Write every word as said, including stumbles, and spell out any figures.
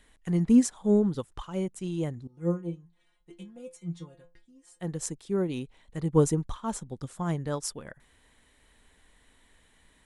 and in these homes of piety and learning, the inmates enjoyed a peace and a security that it was impossible to find elsewhere.